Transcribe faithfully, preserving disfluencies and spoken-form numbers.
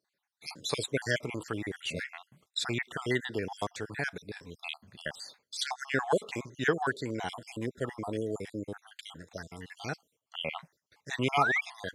So it's been happening for years right now. So you created a long-term habit, didn't you? Yes. So when you're working, you're working now, and you're putting money away in your retirement plan, are you not? Yeah. And you're not looking at